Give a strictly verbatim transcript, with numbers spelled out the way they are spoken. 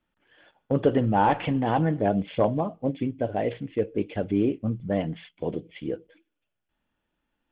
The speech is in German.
Unter dem Markennamen werden Sommer- und Winterreifen für P K W und Vans produziert.